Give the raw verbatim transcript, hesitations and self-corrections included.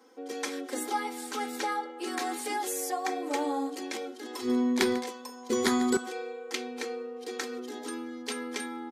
'Cause life without you would feel so wrong.